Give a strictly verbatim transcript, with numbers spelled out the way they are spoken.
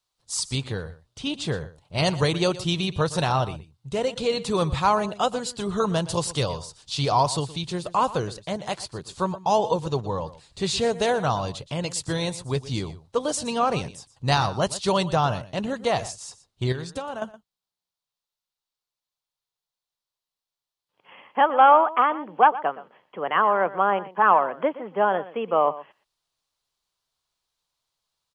Speaker, teacher, and radio T V personality. Dedicated to empowering others through her mental skills, she also features authors and experts from all over the world to share their knowledge and experience with you, the listening audience. Now, let's join Donna and her guests. Here's Donna. Hello and welcome to an hour of mind power. This is Donna Sebo.